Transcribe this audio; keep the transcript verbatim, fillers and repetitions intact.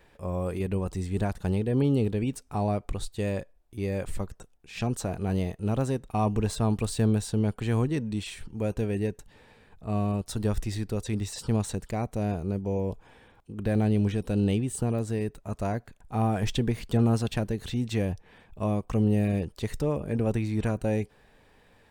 jedovatý zvířátka, někde méně, někde víc, ale prostě je fakt šance na ně narazit a bude se vám prostě, myslím, jakože hodit, když budete vědět, uh, co dělat v té situaci, když se s nima setkáte, nebo kde na ně můžete nejvíc narazit a tak. A ještě bych chtěl na začátek říct, že uh, kromě těchto jedovatých zvířátek